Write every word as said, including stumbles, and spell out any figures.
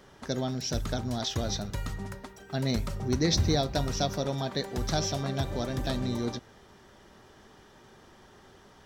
કરવાનું સરકારનું આશ્વાસન અને વિદેશથી આવતા મુસાફરો માટે ઓછા સમયના ક્વોરન્ટાઇનની યોજના